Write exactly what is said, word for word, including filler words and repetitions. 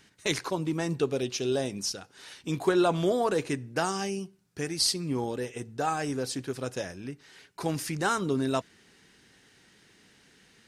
è il condimento per eccellenza, in quell'amore che dai per il Signore e dai verso i tuoi fratelli, confidando nella